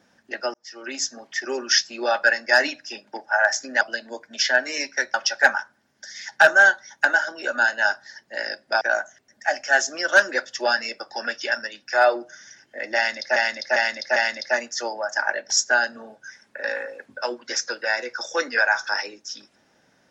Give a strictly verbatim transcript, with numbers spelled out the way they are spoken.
لەگەڵ تروریسم و ترۆر و شتی وا بەرەنگاری بکەین بۆ پاراستنی نابڵێن وەک نیشانەیە کە ناوچەکەمان. ئەمە ئەمە هەمووی ئەمانە ئەلکازمی ڕەنگە بتوانێت بە کۆمەکی ئەمریکا و لایەنەکانی ترۆ وڵاتە عەرەبستان و ئەو دەستەودارێک کە خۆی لە عێراق هەیەی